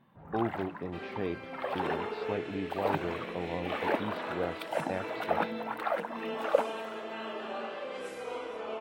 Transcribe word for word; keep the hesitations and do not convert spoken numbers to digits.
oval in shape, being slightly wider along the east-west axis.